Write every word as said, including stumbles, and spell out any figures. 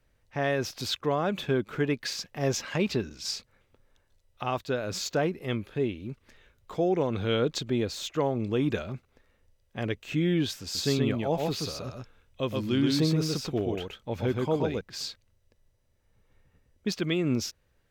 has described her critics as haters after a state M P called on her to be a strong leader and accused the, the senior, senior officer of, of losing the support of her, her colleagues. Mister Minns